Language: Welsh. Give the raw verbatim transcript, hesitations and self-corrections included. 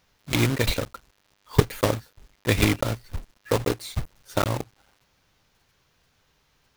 Ungellog, Chwitffordd, Deheubarth, Roberts, Thaw.